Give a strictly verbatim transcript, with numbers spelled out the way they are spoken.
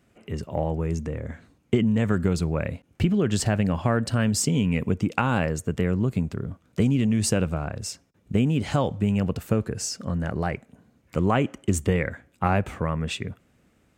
is always there. It never goes away. People are just having a hard time seeing it with the eyes that they are looking through. They need a new set of eyes. They need help being able to focus on that light. The light is there, I promise you.